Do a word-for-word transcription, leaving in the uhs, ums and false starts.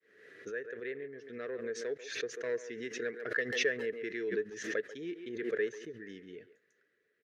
За это время международное сообщество стало свидетелем окончания периода деспотии и репрессий в Ливии.